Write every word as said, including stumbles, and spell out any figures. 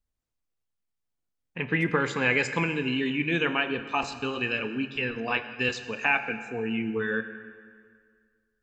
And for you personally, I guess coming into the year, you knew there might be a possibility that a weekend like this would happen for you where